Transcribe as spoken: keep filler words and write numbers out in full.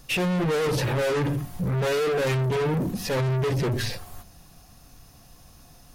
She was held May nineteen seventy-six.